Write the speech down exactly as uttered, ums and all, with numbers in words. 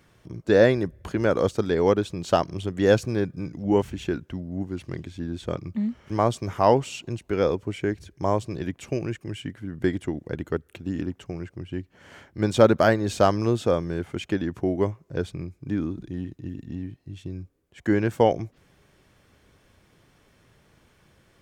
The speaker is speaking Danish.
Det er egentlig primært os, der laver det sådan sammen, så vi er sådan en, en uofficiel duo, hvis man kan sige det sådan. Mm. Et meget sådan house-inspireret projekt, meget sådan elektronisk musik, vi begge to er de godt kan lide elektronisk musik. Men så er det bare egentlig samlet sig med forskellige epoker af sådan livet i, i, i, i sin skønne form.